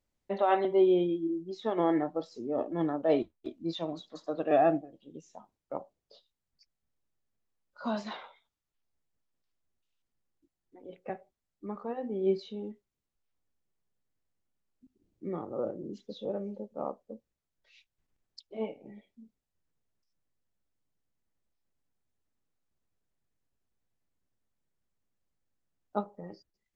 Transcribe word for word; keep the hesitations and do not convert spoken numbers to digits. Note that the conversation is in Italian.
cento anni di, di sua nonna, forse io non avrei, diciamo, spostato le gambe, perché chissà, però. Cosa? Ma, che ca- ma cosa dici? No, vabbè, mi dispiace veramente troppo. E... Ok.